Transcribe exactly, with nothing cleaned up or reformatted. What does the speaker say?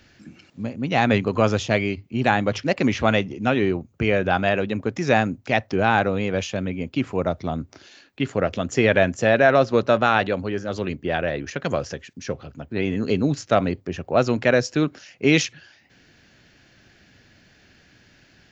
mindjárt elmegyünk a gazdasági irányba, csak nekem is van egy nagyon jó példám erre, hogy amikor tizenkettő-három évesen még ilyen kiforratlan, kiforratlan célrendszerrel, az volt a vágyam, hogy az olimpiára eljussak, valószínűleg sokaknak. Én, én úsztam épp, és akkor azon keresztül, és